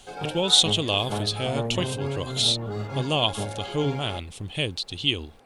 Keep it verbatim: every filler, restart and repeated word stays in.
It was such a laugh as Herr Teufeldrock's, a laugh of the whole man from head to heel.